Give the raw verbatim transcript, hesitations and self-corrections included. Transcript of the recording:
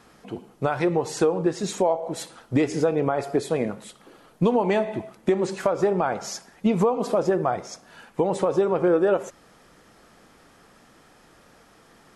na remoção desses focos, desses animais peçonhentos. No momento, temos que fazer mais. E vamos fazer mais. Vamos fazer uma verdadeira